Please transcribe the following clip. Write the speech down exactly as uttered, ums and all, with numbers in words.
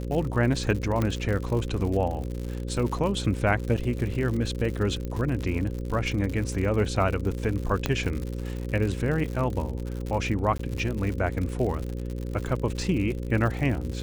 Old Grannis had drawn his chair close to the wall, so close in fact that he could hear Miss Baker's grenadine brushing against the other side of the thin partition, at his very elbow, while she rocked gently back and forth, a cup of tea in her hands.